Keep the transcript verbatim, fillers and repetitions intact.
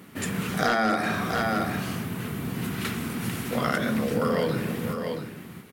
Uh, uh, why in the world?